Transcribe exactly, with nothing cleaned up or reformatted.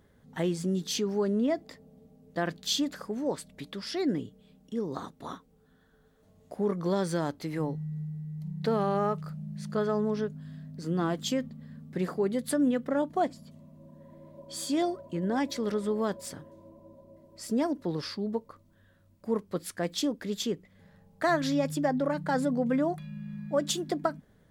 а из ничего нет торчит хвост петушиный и лапа. Кур глаза отвел. «Так», — сказал мужик, — «значит, приходится мне пропасть». Сел и начал разуваться. Снял полушубок. Кур подскочил, кричит: «Как же я тебя, дурака, загублю? Очень ты по